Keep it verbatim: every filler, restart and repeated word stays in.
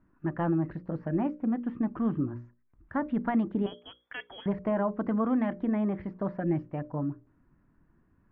Να κάνουμε Χριστός Ανέστη με τους νεκρούς μας. Κάποιοι πάνε Κυριακή, Δευτέρα, όποτε μπορούν, αρκεί να είναι Χριστός Ανέστη ακόμα.